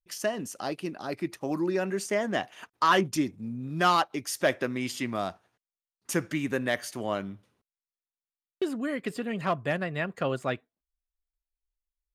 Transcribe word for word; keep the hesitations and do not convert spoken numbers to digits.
sense. I can I could totally understand that. I did not expect a Mishima to be the next one. It's weird considering how Bandai Namco is like